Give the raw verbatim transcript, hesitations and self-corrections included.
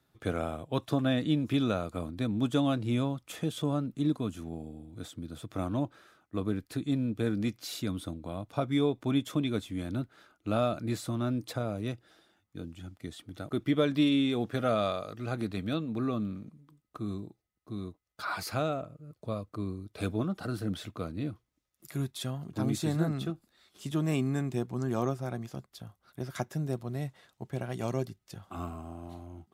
오페라 오톤의 인 빌라 가운데 무정한 희요 최소한 읽어주오였습니다. 소프라노 로베르트 인 베르니치 염성과 파비오 보니초니가 지휘하는 라 니소난차의 연주 함께했습니다. 그 비발디 오페라를 하게 되면 물론 그, 그 가사과 그 대본은 다른 사람이 쓸 거 아니에요? 그렇죠. 당시에는 기존에 있는 대본을 여러 사람이 썼죠. 그래서 같은 대본에 오페라가 여럿 있죠. 아.